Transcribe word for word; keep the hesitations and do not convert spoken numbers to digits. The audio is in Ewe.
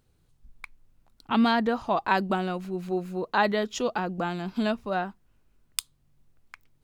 Ame aɖe xɔ agbalẽ vovovo aɖe tso agbalẽxlẽƒea.